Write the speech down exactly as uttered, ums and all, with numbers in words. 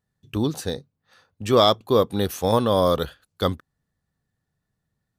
tools ہیں جو آپ کو اپنے فون اور کمپیوٹر